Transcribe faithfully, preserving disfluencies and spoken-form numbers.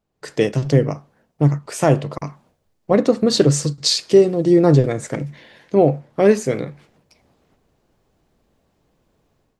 くて、例えば、なんか臭いとか、割とむしろそっち系の理由なんじゃないですかね。でも、あれですよね。